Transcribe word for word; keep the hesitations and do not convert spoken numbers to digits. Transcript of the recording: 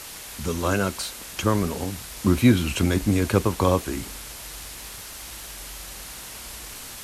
The Linux terminal refuses to make me a cup of coffee.